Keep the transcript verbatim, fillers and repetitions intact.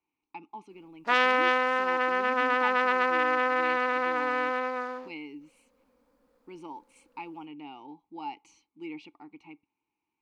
I'm also going to link it to you. So leave me a five-star review with your quiz results. I want to know what leadership archetype